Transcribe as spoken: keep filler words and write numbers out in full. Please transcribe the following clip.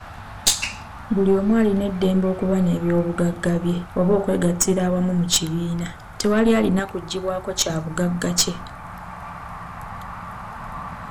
Buli omu alina eddembe okuba n'ebyobugagga bye oba okwegattira awamu mu kibiina. Tewali alina kuggyibwako kya bugagga kye.